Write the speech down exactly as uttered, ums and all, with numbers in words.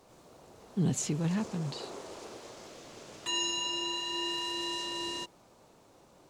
And let's see what happens.